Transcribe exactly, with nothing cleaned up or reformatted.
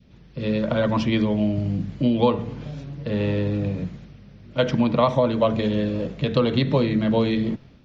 eh, haya conseguido un, un gol. Eh, ha hecho un buen trabajo, al igual que, que todo el equipo, y me voy